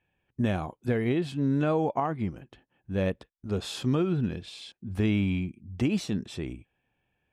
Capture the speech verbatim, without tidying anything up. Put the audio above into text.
Now, there is no argument that the smoothness, the decency,